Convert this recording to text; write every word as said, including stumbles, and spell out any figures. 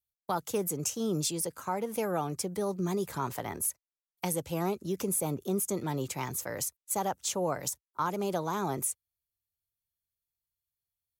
while kids and teens use a card of their own to build money confidence. As a parent, you can send instant money transfers, set up chores, automate allowance,